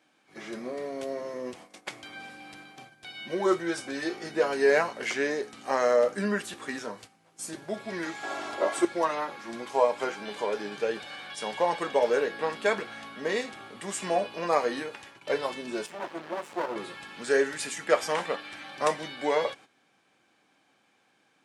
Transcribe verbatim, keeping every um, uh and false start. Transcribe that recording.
j'ai mon, mon hub U S B et derrière j'ai euh, une multiprise. C'est beaucoup mieux. Alors ce point-là, je vous montrerai après, je vous montrerai des détails. C'est encore un peu le bordel avec plein de câbles, mais doucement on arrive à une organisation un peu moins foireuse. Vous avez vu, c'est super simple. Un bout de bois.